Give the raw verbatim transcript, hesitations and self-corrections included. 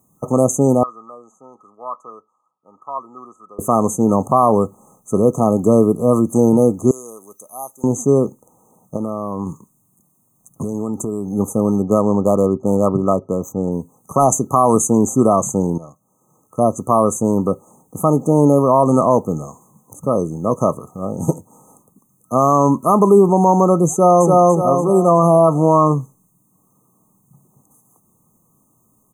Like when that scene, that was an amazing scene because Walter and Paulie knew this was their final scene on Power, so they kind of gave it everything they good with the acting and shit. And um, then you went into, you know what I'm saying, when the government got everything, I really liked that scene. Classic Power scene, shootout scene though. Classic Power scene, but the funny thing, they were all in the open though. It's crazy, no cover, right? um, unbelievable moment of the show. So, I really don't have one.